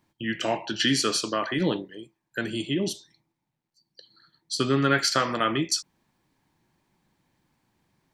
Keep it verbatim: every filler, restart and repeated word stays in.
you talk to Jesus about healing me, and he heals me. So then the next time that I meet someone,